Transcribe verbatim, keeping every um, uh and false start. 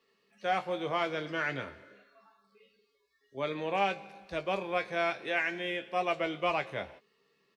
تأخذ هذا المعنى. والمراد تبرك يعني طلب البركة،